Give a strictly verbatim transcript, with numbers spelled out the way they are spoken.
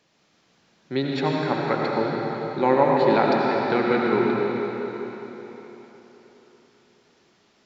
Min Chong Comfort Home, Lorong Kilat and Durban Road.